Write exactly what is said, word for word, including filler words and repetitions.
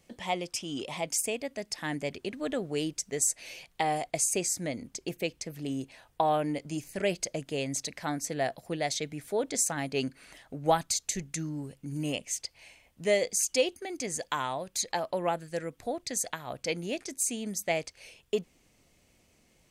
municipality had said at the time that it would await this uh, assessment effectively on the threat against Councillor Kgolashe before deciding what to do next. The statement is out, uh, or rather the report is out, and yet it seems that it